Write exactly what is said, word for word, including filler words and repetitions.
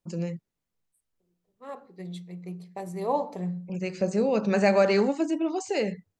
né? Rápido, a gente vai ter que fazer outra? Vou ter que fazer outro, mas agora eu vou fazer pra você.